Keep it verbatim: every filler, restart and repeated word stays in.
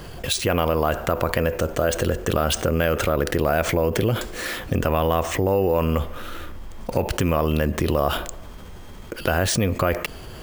Jos janalle laittaa pakennetta taisteletilaa, sitten on neutraali tila ja flow-tila, niin tavallaan flow on optimaalinen tila lähes niin kuin kaikki